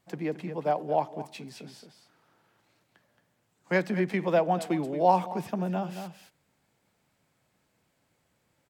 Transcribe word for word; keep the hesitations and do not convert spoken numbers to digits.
to be a people that walk with Jesus. We have to be people that once we walk with him enough,